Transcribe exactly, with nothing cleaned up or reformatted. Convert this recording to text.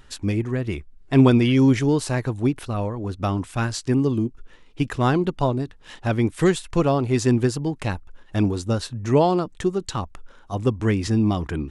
made ready, and when the usual sack of wheat flour was bound fast in the loop, he climbed upon it, having first put on his invisible cap, and was thus drawn up to the top of the brazen mountain.